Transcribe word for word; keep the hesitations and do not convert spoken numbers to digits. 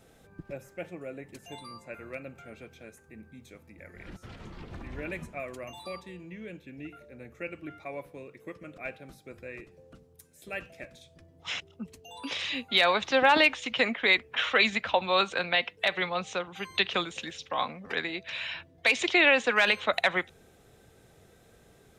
A special relic is hidden inside a random treasure chest in each of the areas. The relics are around forty, new and unique, and incredibly powerful equipment items with a slight catch. Yeah, with the relics you can create crazy combos and make every monster ridiculously strong, really. Basically there is a relic for every